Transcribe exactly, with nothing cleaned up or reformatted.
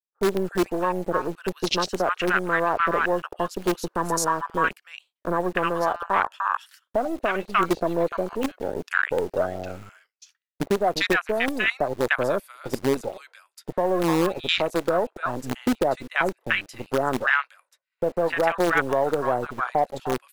proving people wrong, but it was just as much about proving my right that it was possible for someone like me, and I was on the right path. How many times did you become their champion? Three. Four times. In two thousand fifteen, that was her first as a blue belt. The following year as a purple belt, and in two thousand eighteen as a brown belt. Stepford grappled and rolled her way to the top of this